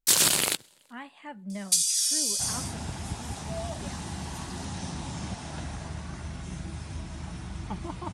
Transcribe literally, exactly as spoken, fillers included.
I have known true alchemists. Yeah.